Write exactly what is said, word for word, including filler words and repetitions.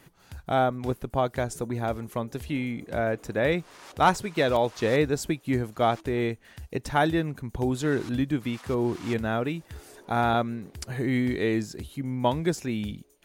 um, with the podcast that we have in front of you uh, today. Last week you had Alt J. This week you have got the Italian composer Ludovico Einaudi, um, who is humongously